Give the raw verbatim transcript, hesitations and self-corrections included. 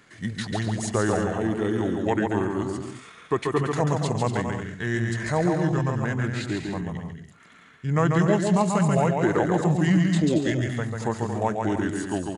each Wednesday or payday or whatever it is, but you're going to come into money, and how are you going to manage that money? You know, there was nothing like that. I wasn't being taught anything fucking like that at school.